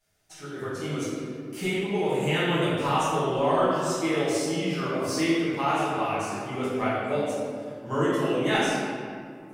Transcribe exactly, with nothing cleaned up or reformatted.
If our team was capable of handling a possible large-scale seizure of safe deposit boxes at U S private vaults, Murray told him yes.